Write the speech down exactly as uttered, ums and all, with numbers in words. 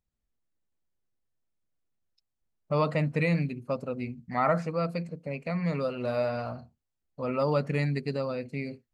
هو كان ترند الفترة دي، معرفش بقى فكرة هيكمل ولا ولا هو ترند كده وهيطير.